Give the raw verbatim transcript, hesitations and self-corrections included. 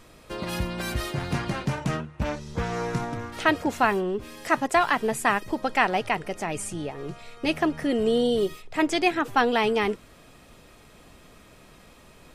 ท่านผู้ฟังข้าพเจ้าอัฏนศักดิ์ผู้ประกาศรายการกระจายเสียงในค่ำคืนนี้ท่านจะได้รับฟังรายงาน